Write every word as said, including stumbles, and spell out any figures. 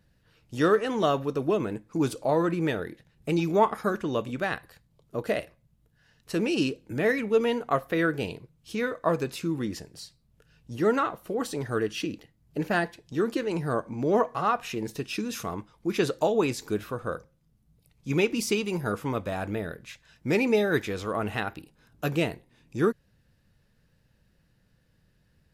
You're in love with a woman who is already married, and you want her to love you back. Okay. To me, married women are fair game. Here are the two reasons. You're not forcing her to cheat. In fact, you're giving her more options to choose from, which is always good for her. You may be saving her from a bad marriage. Many marriages are unhappy. Again, you're